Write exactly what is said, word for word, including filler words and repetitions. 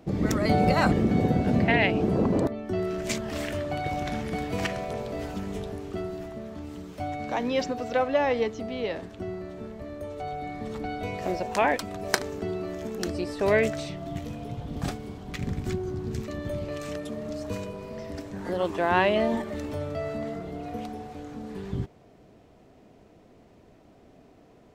We're ready to go. Okay. Конечно, поздравляю я тебе. Comes apart. Easy storage. A little dry-in.